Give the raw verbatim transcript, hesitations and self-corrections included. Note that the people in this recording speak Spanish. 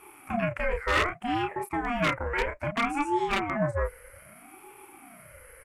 Creo que mejor que justo voy a ir a comer. ¿Te parece si hablamos más?